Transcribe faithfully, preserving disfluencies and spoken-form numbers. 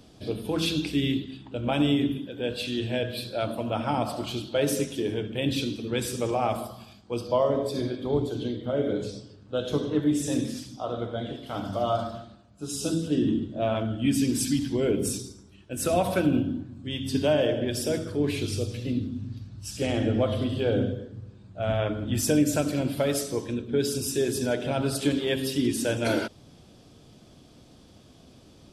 But fortunately, the money that she had uh, from the house, which was basically her pension for the rest of her life, was borrowed to her daughter during COVID. They took every cent out of her bank account by just simply um, using sweet words. And so often, we today, we are so cautious of being scammed and what we hear. Um, you're selling something on Facebook and the person says, you know, can I just do an E F T? So no.